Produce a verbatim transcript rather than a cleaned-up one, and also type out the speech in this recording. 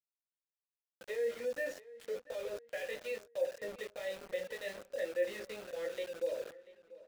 They uses should follow strategies of simplifying maintenance and reducing modeling work.